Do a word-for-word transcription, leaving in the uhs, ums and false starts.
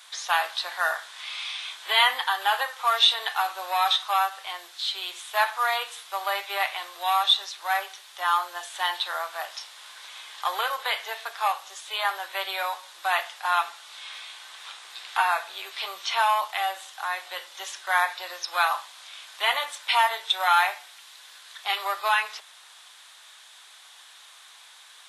side to her. Then another portion of the washcloth, and she separates the labia and washes right down the center of it. A little bit difficult to see on the video, but um, uh, you can tell as I've described it as well. Then it's patted dry, and we're going to